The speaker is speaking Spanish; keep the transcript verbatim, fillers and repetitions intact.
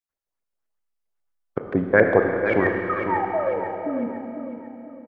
Tortilla de por uno.